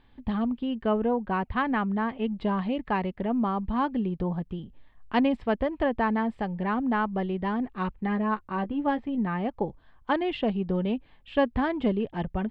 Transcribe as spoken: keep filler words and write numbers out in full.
धाम કી ગૌરવ ગાથા નામના એક જાહેર કાર્યક્રમમાં ભાગ લીધો હતી અને સ્વતંત્રતાના સંગ્રામના બલિદાન આપનારા આદિવાસી નાયકો અને શહીદોને શ્રદ્ધાંજલિ અર્પણ